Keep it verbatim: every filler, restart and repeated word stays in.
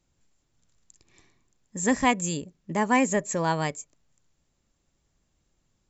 заходи давай зацеловать